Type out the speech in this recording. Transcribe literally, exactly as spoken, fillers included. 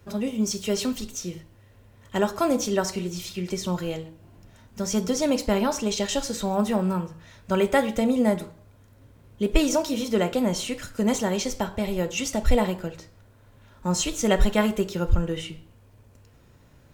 entendu d'une situation fictive. Alors qu'en est-il lorsque les difficultés sont réelles ? Dans cette deuxième expérience, les chercheurs se sont rendus en Inde, dans l'état du Tamil Nadu. Les paysans qui vivent de la canne à sucre connaissent la richesse par période, juste après la récolte. Ensuite, c'est la précarité qui reprend le dessus.